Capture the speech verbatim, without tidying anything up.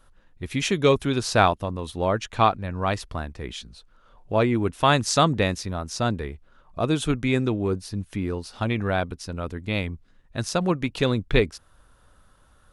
If you should go through the South on those large cotton and rice plantations, while you would find some dancing on Sunday, others would be in the woods and fields hunting rabbits and other game, and some would be killing pigs.